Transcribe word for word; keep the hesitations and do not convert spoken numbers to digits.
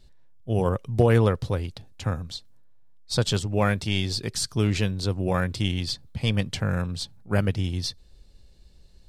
or boilerplate terms, such as warranties, exclusions of warranties, payment terms, remedies.